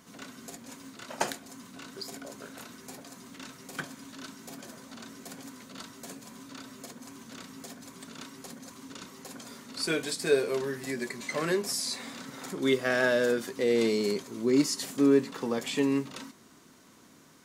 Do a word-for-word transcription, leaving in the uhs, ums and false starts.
Just over. So just to overview the components, we have a waste fluid collection